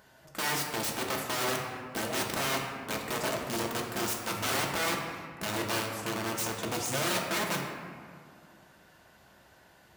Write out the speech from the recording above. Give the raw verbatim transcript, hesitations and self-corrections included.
Podcast bei Spotify, bei Apple und bitte auch diese Podcast bewerten. Darüber freuen wir uns natürlich sehr.